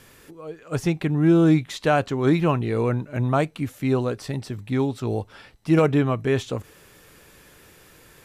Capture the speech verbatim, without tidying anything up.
I think can really start to eat on you and, and make you feel that sense of guilt or did I do my best? I've